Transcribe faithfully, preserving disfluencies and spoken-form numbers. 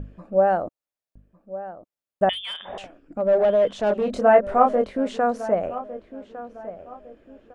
Well, well, thy judge, although whether it shall be to thy profit, who shall say?